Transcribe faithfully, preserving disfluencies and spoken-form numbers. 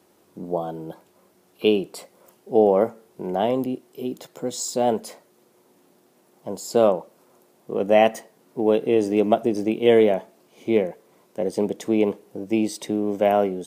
one eighth, or ninety-eight percent. And so that is the, is the area here that is in between these two values.